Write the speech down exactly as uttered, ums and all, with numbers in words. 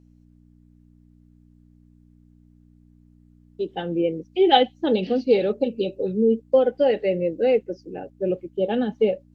Y también, sí, a veces también considero que el tiempo es muy corto dependiendo de, pues, la- de lo que quieran hacer.